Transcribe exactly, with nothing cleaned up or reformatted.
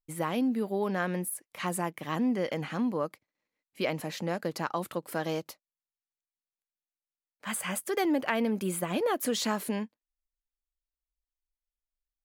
sein Büro namens Casa Grande in Hamburg, wie ein verschnörkelter Aufdruck verrät. »Was hast du denn mit einem Designer zu schaffen?«